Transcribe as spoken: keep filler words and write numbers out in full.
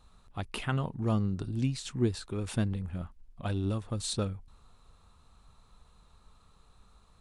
I cannot run the least risk of offending her. I love her so.